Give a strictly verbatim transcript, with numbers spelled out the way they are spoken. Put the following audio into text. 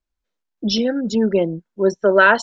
Jim Dugan was the last